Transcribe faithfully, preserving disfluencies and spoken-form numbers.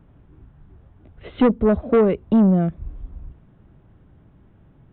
все плохое имя.